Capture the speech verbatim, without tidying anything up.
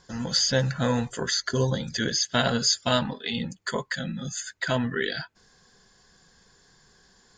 John was sent home for schooling to his father's family in Cockermouth, Cumbria.